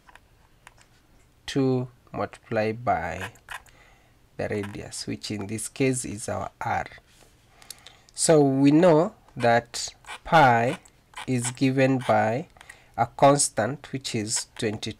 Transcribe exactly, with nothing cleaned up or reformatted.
two multiplied by the radius, which in this case is our r. So we know that pi is given by a constant which is twenty-two